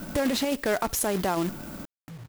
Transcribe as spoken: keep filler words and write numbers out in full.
Turn the shaker upside down.